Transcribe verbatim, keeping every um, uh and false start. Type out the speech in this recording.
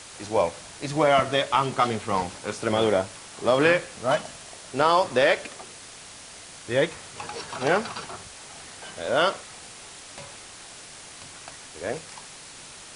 as well. It's where the, I'm coming from, Extremadura. Lovely. Right. Now the egg. The egg. Yeah. Like that. Okay.